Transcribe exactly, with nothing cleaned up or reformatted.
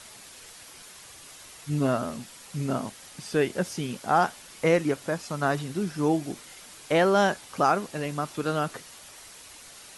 Não, não. Isso aí, assim, a Ellie, a personagem do jogo, ela, claro, ela é imatura, não